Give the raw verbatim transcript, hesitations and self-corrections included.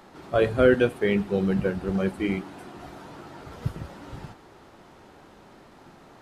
I heard a faint movement under my feet.